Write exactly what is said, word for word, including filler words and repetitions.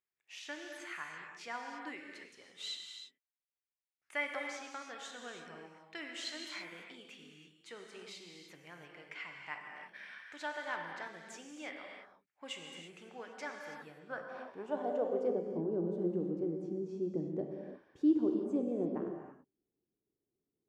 身材焦虑这件事。在东西方的社会里头，对于身材的议题究竟是怎么样的一个看待呢？不知道大家有没有这样的经验哦？或许你曾经听过这样子的言论，比如说很久不见的朋友，或是很久不见的亲戚等等，劈头一见面的打